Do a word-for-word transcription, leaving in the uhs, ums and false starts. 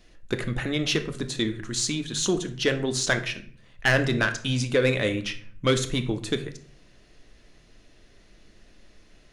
The companionship of the two had received a sort of general sanction, and in that easy-going age, most people took it